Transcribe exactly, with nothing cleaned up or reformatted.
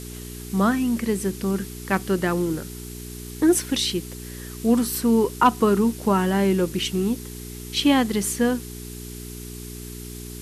mai încrezător ca totdeauna. În sfârșit, ursul apăru cu alaiul obișnuit și îi adresă